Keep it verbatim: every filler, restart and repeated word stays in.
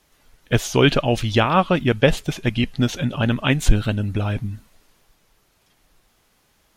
Es sollte auf Jahre ihr bestes Ergebnis in einem Einzelrennen bleiben.